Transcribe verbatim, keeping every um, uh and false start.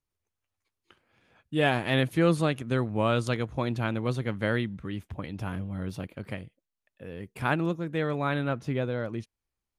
Yeah, and it feels like there was like a point in time, there was like a very brief point in time where it was like, okay, it kind of looked like they were lining up together, at least